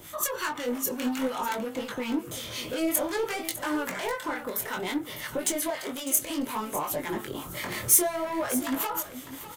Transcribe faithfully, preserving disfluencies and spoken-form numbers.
Also happens when you are whipping cream is a little bit of air particles come in, which is what these ping pong balls are going to be. So the